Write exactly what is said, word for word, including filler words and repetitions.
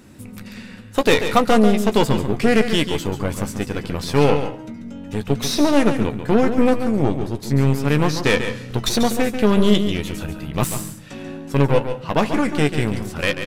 さて、簡単に佐藤さんのご経歴ご紹介させていただきましょう。え徳島大学の教育学部をご卒業されまして、徳島生協に入所されています。その後、幅広い経験をされ、